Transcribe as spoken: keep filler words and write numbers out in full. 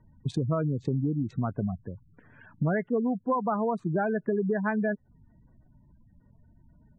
usahanya sendiri semata-mata. Mereka lupa bahawa segala kelebihan dan